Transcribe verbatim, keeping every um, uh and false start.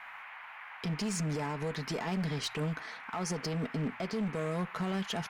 In diesem Jahr wurde die Einrichtung außerdem im Edinburgh College of